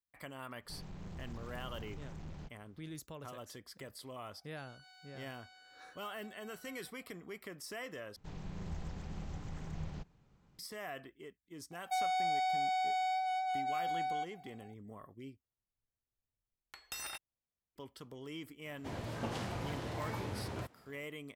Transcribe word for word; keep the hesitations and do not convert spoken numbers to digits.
economics and morality, yeah. and we lose politics. Politics gets lost. Yeah, yeah, yeah. Well, and, and the thing is, we can we could say this. Said it is not something that can be widely believed in anymore. We able to believe in the importance of creating